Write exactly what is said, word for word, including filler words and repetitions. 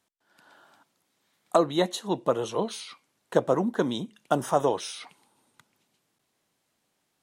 El viatge del peresós, que per un camí en fa dos.